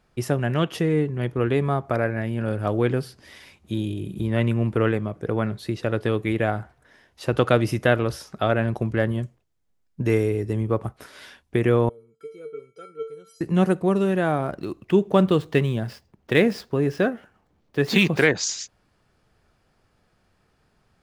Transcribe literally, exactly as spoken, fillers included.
Quizá una noche, no hay problema, paran ahí en los abuelos y, y no hay ningún problema. Pero bueno, sí, ya lo tengo que ir a, ya toca visitarlos ahora en el cumpleaños de, de mi papá. Pero, ¿qué te iba a preguntar? Lo que no sé- no recuerdo era, ¿tú cuántos tenías? ¿Tres? ¿Podía ser? ¿Tres Sí, hijos? tres.